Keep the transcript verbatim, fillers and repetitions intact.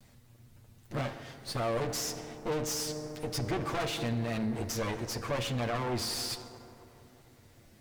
Right. So it's it's it's a good question, and it's a it's a question that always